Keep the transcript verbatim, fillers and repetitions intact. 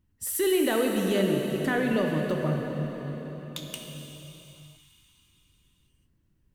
Cylinder wey be yellow e carry love on top am.